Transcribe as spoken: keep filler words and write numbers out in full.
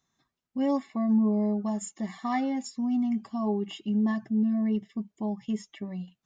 Wilford Moore was the highest winning coach in McMurry football history.